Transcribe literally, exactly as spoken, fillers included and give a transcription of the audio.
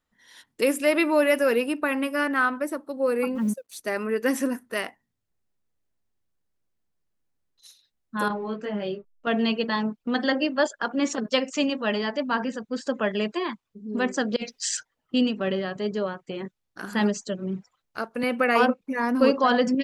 तो इसलिए भी बोरियत हो रही है कि पढ़ने का नाम पे सबको बोरिंग सोचता है, मुझे तो ऐसा लगता है। तो हाँ वो तो है ही। पढ़ने के टाइम मतलब कि बस अपने सब्जेक्ट्स ही नहीं पढ़े जाते, बाकी सब कुछ तो पढ़ लेते हैं। बट हम्म, सब्जेक्ट्स ही नहीं पढ़े जाते जो आते हैं हाँ, सेमेस्टर में। अपने पढ़ाई और में ध्यान कोई होता है। कॉलेज में